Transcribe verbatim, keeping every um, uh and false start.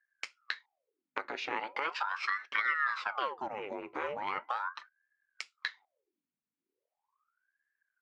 Akashaaro kacu nikyoreka enyamaishwa y'enkorongo mpango y'empanga.